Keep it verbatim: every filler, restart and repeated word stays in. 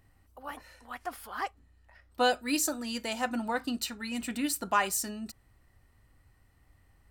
What? What the fuck? But recently, they have been working to reintroduce the bison.